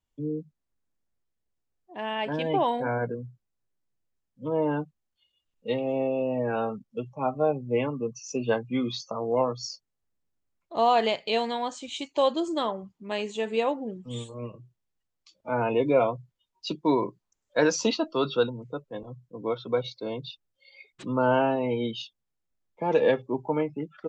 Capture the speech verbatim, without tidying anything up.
Hum, Ah, que Ai, bom. cara. É, é, eu tava vendo, não sei se você já viu Star Wars. Olha, eu não assisti todos não, mas já vi alguns. Hum, ah, legal. Tipo, assista todos, vale muito a pena. Eu gosto bastante. Mas, cara, é, eu comentei